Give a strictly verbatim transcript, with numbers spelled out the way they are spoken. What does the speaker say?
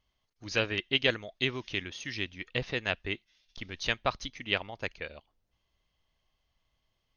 Vous avez également évoqué le sujet du F N A P, qui me tient particulièrement à cœur.